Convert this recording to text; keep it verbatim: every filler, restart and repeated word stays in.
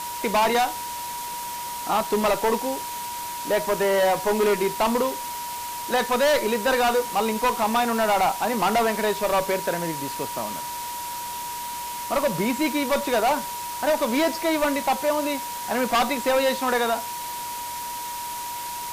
భార్య, తుమ్మల కొడుకు, లేకపోతే పొంగులేటి తమ్ముడు, లేకపోతే వీళ్ళిద్దరు కాదు మళ్ళీ ఇంకొక అమ్మాయిని ఉన్నాడా అని మండ వెంకటేశ్వరరావు పేరు తెర మీదకి తీసుకొస్తా ఉన్నారు. మరొక బీసీకి ఇవ్వచ్చు కదా, అని ఒక విహెచ్కే ఇవ్వండి తప్పేముంది, అని మీ పార్టీకి సేవ చేసినోడే కదా.